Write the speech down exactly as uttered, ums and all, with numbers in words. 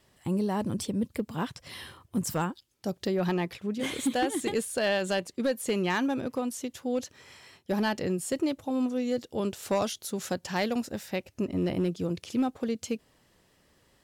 eingeladen und hier mitgebracht. Und zwar Doktor Johanna Cludius ist das. Sie ist äh, seit über zehn Jahren beim Öko-Institut. Johanna hat in Sydney promoviert und forscht zu Verteilungseffekten in der Energie- und Klimapolitik.